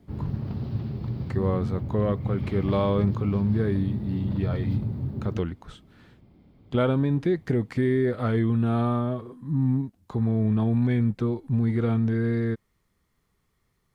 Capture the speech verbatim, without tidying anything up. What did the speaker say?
que vas a, a cualquier lado en Colombia y, y hay católicos. Claramente creo que hay una como un aumento muy grande de